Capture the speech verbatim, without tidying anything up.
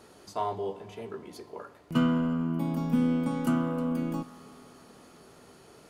ensemble and chamber music work.